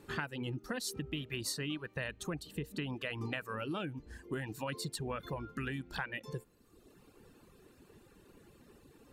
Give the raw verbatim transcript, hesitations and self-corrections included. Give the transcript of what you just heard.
Having impressed the B B C with their twenty fifteen game Never Alone, we're invited to work on Blue Planet the